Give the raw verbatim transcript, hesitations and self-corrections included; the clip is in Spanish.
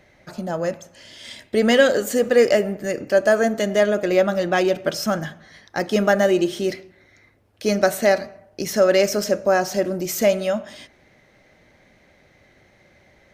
Página web. Primero, siempre eh, tratar de entender lo que le llaman el buyer persona, a quién van a dirigir, quién va a ser, y sobre eso se puede hacer un diseño.